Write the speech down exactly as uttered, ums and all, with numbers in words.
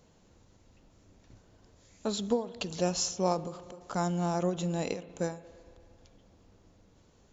сборки для слабых пк на родина рп